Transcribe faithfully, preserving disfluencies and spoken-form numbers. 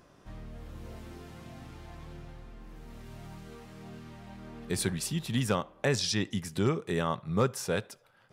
Et celui-ci utilise un S G X deux et un Mod sept